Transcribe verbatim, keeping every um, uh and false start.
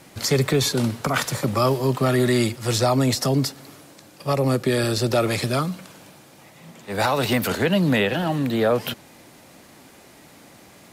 Het circus, een prachtig gebouw, ook waar jullie verzameling stond. Waarom heb je ze daar weggedaan? We hadden geen vergunning meer hè, om die auto.